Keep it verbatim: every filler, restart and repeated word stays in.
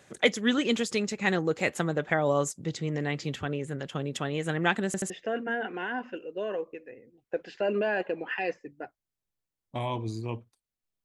it's really interesting to kind of look at some of the parallels between the nineteen twenties and the twenty twenties. And I'm not going to تشتغل معاه معاه في الإدارة وكده، يعني انت بتشتغل معاه كمحاسب بقى. اه بالظبط.